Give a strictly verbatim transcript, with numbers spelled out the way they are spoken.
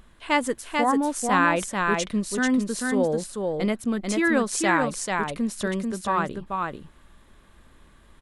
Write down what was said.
has its formal side, side which concerns, which concerns the, soul, the soul, and its material, and its material side, side which concerns, which concerns the, body. the body.